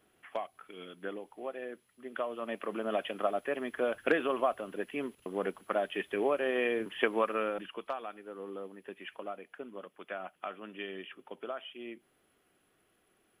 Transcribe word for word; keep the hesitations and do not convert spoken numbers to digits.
fac deloc ore din cauza unei probleme la centrala termică, rezolvată între timp. Vor recupera aceste ore, se vor discuta la nivelul unității școlare când vor putea ajunge și copilașii.